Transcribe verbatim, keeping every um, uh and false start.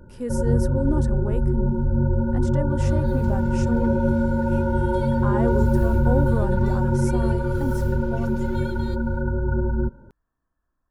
Kisses will not awaken me, and they will shake me by the shoulder. I will turn over on the other side and sleep on.